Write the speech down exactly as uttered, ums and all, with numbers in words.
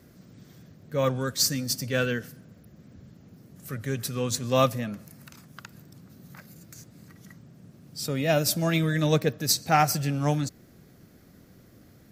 God works things together for good to those who love Him. So yeah, this morning we're going to look at this passage in Romans